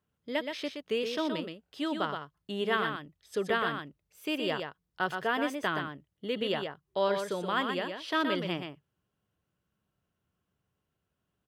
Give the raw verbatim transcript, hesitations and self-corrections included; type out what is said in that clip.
लक्षित देशों में Cuba, Iran, Sudan, Syria, Afghanistan, Libya और सोमालिया शामिल हैं।